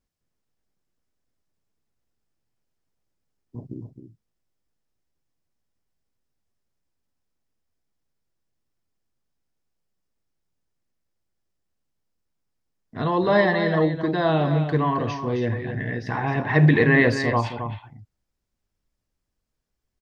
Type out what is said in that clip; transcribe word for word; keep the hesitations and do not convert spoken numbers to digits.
انا والله يعني لو كده ممكن اقرا شويه، يعني ساعات بحب القرايه الصراحه.